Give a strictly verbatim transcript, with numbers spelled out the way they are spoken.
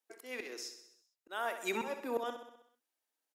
previous. Now you might be wondering